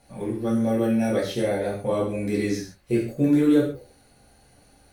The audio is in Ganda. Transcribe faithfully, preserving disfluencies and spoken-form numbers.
oluvannyuma lwa Nnaabakyala wa Bungereza. Ekkuumiro lya